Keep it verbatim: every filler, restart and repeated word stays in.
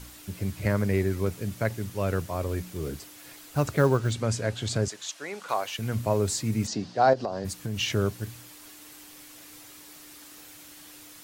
and contaminated with infected blood or bodily fluids. Healthcare workers must exercise extreme caution and follow C D C guidelines to ensure